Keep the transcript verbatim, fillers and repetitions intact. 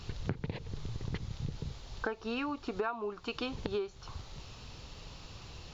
какие у тебя мультики есть